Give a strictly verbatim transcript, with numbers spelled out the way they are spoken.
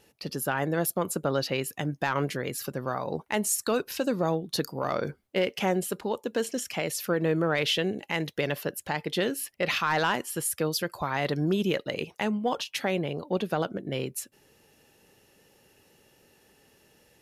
to design the responsibilities and boundaries for the role, and scope for the role to grow. It can support the business case for enumeration and benefits packages. It highlights the skills required immediately and what training or development needs